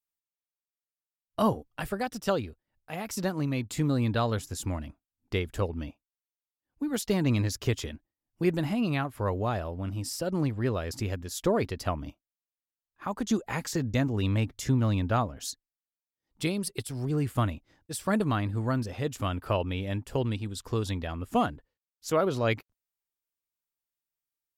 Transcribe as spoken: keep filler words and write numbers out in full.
"Oh, I forgot to tell you. I accidentally made two million dollars this morning," Dave told me. We were standing in his kitchen. We had been hanging out for a while when he suddenly realized he had this story to tell me. "How could you accidentally make two million dollars? "James, it's really funny. This friend of mine who runs a hedge fund called me and told me he was closing down the fund. So I was like..."